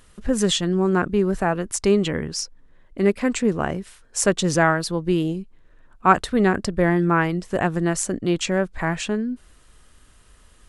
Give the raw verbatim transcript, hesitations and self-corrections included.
A position will not be without its dangers. In a country life, such as ours will be, ought we not to bear in mind the evanescent nature of passion?